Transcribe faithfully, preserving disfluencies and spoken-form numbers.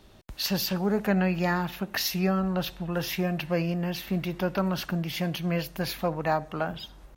S'assegura que no hi ha afecció en les poblacions veïnes fins i tot en les condicions més desfavorables.